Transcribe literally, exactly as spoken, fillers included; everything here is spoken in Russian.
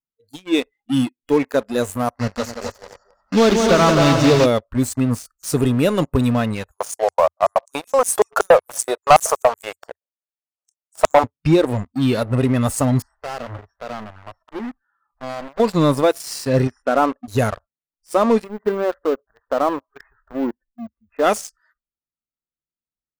и только для знатных господ. Ну а ресторанное дело, плюс-минус в современном понимании этого слова, оно появилось только в девятнадцатом веке. Самым первым и одновременно самым старым рестораном Москвы э, можно назвать ресторан Яр. Самое удивительное, что этот ресторан существует и сейчас.